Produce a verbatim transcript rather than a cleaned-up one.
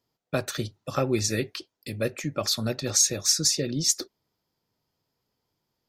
Patrick Braouezec est battu par son adversaire socialiste